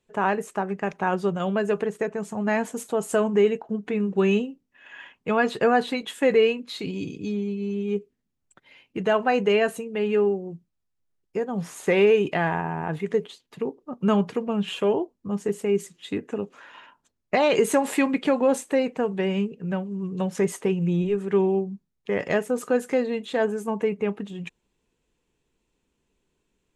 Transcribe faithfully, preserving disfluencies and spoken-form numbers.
detalhe se estava em cartaz ou não, mas eu prestei atenção nessa situação dele com o Pinguim. Eu, ach- eu achei diferente e, e, e dá uma ideia assim meio, eu não sei, a vida de Truman, não, Truman Show, não sei se é esse o título. É, esse é um filme que eu gostei também. Não, não sei se tem livro. É, essas coisas que a gente às vezes não tem tempo de